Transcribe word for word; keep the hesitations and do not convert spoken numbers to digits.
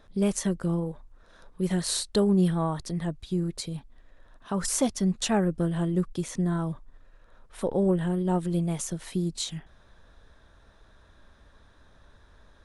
Let her go, with her stony heart and her beauty. How set and terrible her look is now, for all her loveliness of feature.